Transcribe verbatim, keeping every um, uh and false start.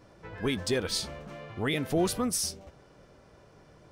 We did it. Reinforcements?